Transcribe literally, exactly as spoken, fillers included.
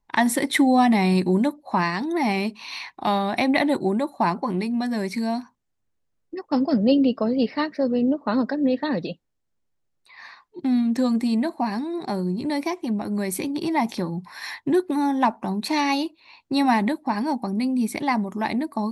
Ăn sữa chua này, uống nước khoáng này. Ờ, em đã được uống nước khoáng Quảng Ninh bao giờ chưa? Nước khoáng Quảng Ninh thì có gì khác so với nước khoáng ở các nơi khác hả chị? Ừm, thường thì nước khoáng ở những nơi khác thì mọi người sẽ nghĩ là kiểu nước ờ, lọc đóng chai ấy. Nhưng mà nước khoáng ở Quảng Ninh thì sẽ là một loại nước có